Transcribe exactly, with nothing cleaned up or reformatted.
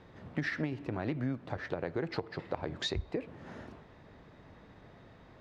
düşme ihtimali büyük taşlara göre çok çok daha yüksektir.